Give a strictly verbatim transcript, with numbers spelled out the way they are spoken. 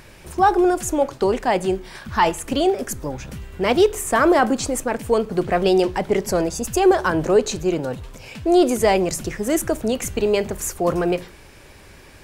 Флагманов смог только один – High Screen Explosion. На вид самый обычный смартфон под управлением операционной системы Android четыре ноль. Ни дизайнерских изысков, ни экспериментов с формами.